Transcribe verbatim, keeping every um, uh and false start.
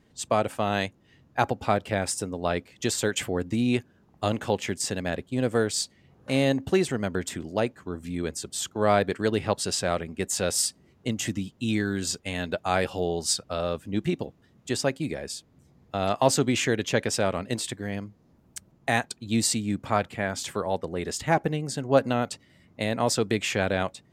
Spotify, Apple Podcasts, and the like. Just search for The Uncultured Cinematic Universe. And please remember to like, review, and subscribe. It really helps us out and gets us into the ears and eye holes of new people, just like you guys. Uh, also, be sure to check us out on Instagram, at U C U Podcast, for all the latest happenings and whatnot. And also, big shout out